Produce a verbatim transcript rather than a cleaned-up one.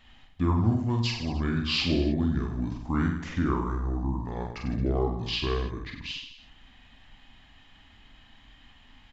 Their movements were made slowly and with great care in order not to alarm the savages.